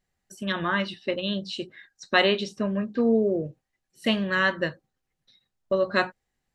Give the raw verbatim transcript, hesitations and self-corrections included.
assim a mais, diferente. As paredes estão muito sem nada. Colocar